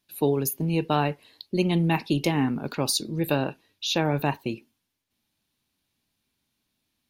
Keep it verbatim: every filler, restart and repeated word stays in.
fall as the nearby Linganmakki Dam across River Sharavathi.